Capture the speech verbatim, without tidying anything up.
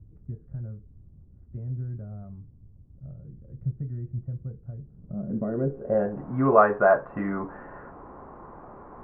just kind of standard um, uh, configuration template type uh, environments, and utilize that to